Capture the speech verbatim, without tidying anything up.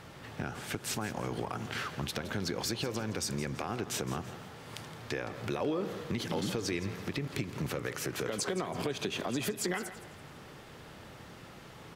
Ja, für zwei Euro an. Und dann können Sie auch sicher sein, dass in Ihrem Badezimmer der blaue nicht mhm. aus Versehen mit dem pinken verwechselt wird. Ganz genau, richtig. Also ich finde es eine ganz...